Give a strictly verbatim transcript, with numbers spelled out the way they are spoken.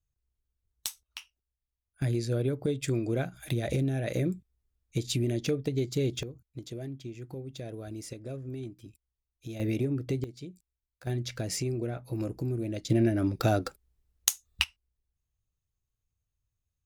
Aheizooba ry'okwecungura rya N R M, ekibiina ky'obutegyeki ekyo nikiba nikiijuka obu kyarwaniise gavumenti eyabaire eri omu butegyeki kandi kikasingura omu rukumi rwenda kyenda na mukaaga.